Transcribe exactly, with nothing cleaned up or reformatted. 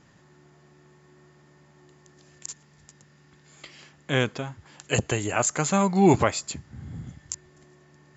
это это я сказал глупость